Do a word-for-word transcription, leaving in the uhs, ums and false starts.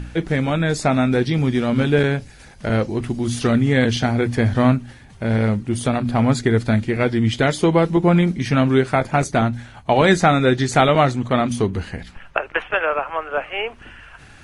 پیمان سنندجی مدیر عامل اتوبوسرانی شهر تهران دوستانم تماس گرفتن که قدری بیشتر صحبت بکنیم. ایشون هم روی خط هستن. آقای سنندجی سلام عرض میکنم، صبح بخیر. بسم الله الرحمن الرحیم.